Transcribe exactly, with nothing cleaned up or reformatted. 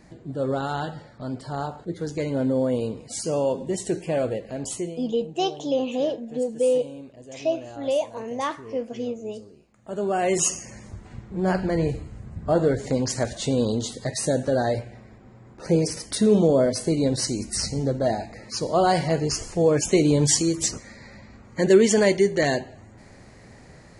The rod on top, which was getting annoying. So this took care of it. I'm sitting. Il est éclairé de baies tréfoulées en arc brisé. Otherwise, not many other things have changed, except that I placed two more stadium seats in the back. So all I have is four stadium seats. And the reason I did that